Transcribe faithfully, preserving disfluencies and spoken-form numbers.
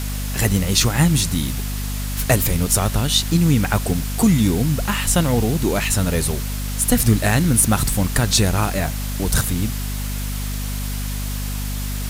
غادي نعيشوا عام جديد في ألفين وتسعطاش، انوي معكم كل يوم باحسن عروض واحسن ريزو. استفدوا الان من سمارت فون فور جي رائع وتخفيض